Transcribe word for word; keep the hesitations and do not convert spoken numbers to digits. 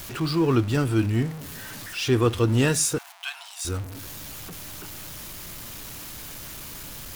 Toujours le bienvenu chez votre nièce Denise.